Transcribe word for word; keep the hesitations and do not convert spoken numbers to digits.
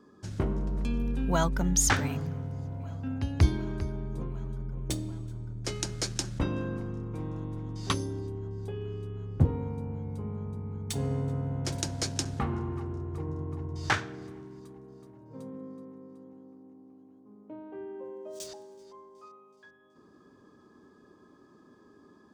Welcome, spring.